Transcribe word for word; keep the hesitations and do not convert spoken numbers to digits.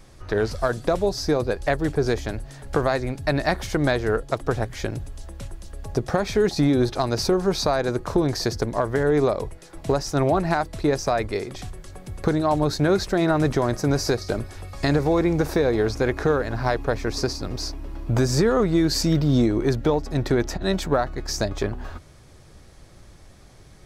are double sealed at every position, providing an extra measure of protection. The pressures used on the server side of the cooling system are very low, less than one half P S I gauge, putting almost no strain on the joints in the system and avoiding the failures that occur in high pressure systems. The Zero U C D U is built into a ten inch rack extension